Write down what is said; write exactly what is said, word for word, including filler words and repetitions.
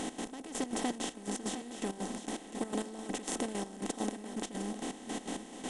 Maggie's intentions, as usual, were on a larger scale than Tom imagined.